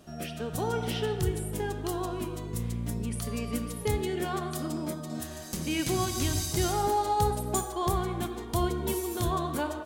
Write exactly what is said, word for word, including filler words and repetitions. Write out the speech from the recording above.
что больше мы с тобой не встретимся ни разу. Сегодня все